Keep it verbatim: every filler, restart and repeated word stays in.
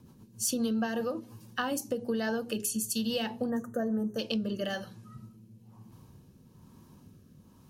Sin embargo, ha especulado que existiría una actualmente en Belgrado.